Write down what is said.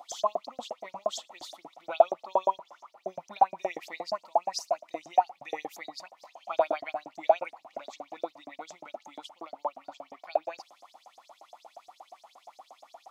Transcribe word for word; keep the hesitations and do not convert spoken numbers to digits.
Nosotros hemos estructurado todo un plan de defensa, toda una estrategia de defensa para la garantía de recuperación de los dineros invertidos por la Gobernación de Caldas.